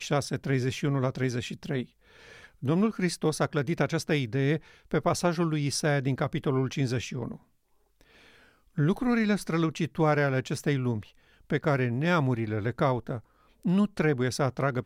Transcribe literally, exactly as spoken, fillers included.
șase, treizeci și unu la treizeci și trei. Domnul Hristos a clădit această idee pe pasajul lui Isaia din capitolul cincizeci și unu. Lucrurile strălucitoare ale acestei lumi, pe care neamurile le caută, nu trebuie să atragă